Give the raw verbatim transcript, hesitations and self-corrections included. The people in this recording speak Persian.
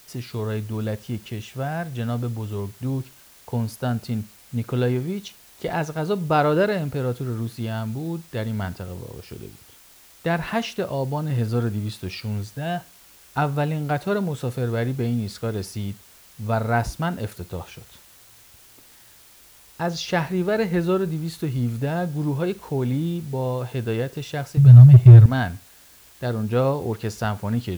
شورای دولتی کشور جناب بزرگدوک کنستانتین نیکولایویچ که از قضا برادر امپراتور روسیه هم بود در این منطقه واقع شده بود. در هشتم آبان هزار و دویست و شانزده اولین قطار مسافربری به این ایستگاه رسید و رسما افتتاح شد. از شهریور هزار و دویست و هفده گروه‌های کولی با هدایت شخصی به نام هرمن در اونجا ارکستر سمفونیک